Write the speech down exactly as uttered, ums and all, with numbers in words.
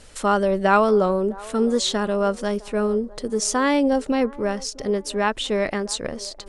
Father, thou alone, from the shadow of thy throne, to the sighing of my breast and its rapture answerest.